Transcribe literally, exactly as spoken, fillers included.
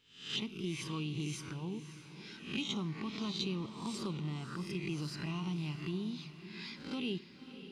všetkých svojich listov, pričom potlačil osobné pocity zo správania tých, ktorí